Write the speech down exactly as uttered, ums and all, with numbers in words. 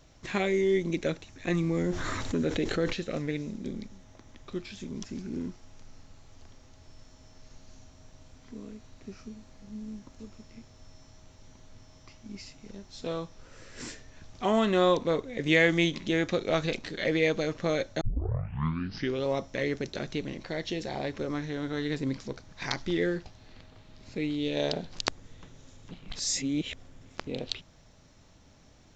tired and get talk to you anymore. So that take crutches on making crutches you can see here. So like this P C F. So I wanna know about if you ever meet you ever put okay if you ever put um, feel a lot better put duct tape in your crutches. I like putting my crutches because it makes it look happier. So yeah. See yeah.